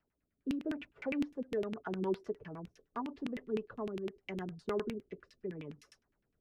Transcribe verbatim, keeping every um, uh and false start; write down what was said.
Even praise the film on most accounts ultimately culminates in an absorbing experience.